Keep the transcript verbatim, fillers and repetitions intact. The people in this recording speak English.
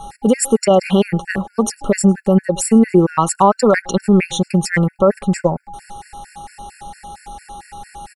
It is the dead hand that holds present against obscenity laws all direct information concerning birth control.